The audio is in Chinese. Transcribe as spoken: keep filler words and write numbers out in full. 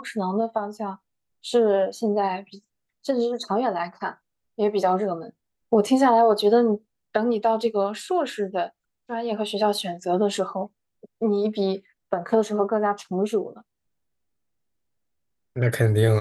势能的方向是现在比，甚至是长远来看也比较热门。我听下来，我觉得你等你到这个硕士的专业和学校选择的时候，你比本科的时候更加成熟了。那肯定